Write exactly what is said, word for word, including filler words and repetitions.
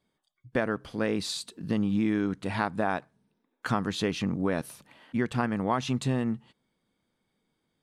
better placed than you to have that conversation with? Your time in Washington,